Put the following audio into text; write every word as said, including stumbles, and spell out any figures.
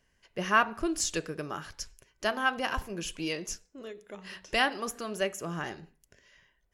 Wir haben Kunststücke gemacht. Dann haben wir Affen gespielt. Oh Gott. Bernd musste um sechs Uhr heim.